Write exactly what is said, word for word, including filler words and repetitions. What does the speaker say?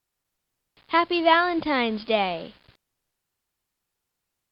Happy Valentine's Day!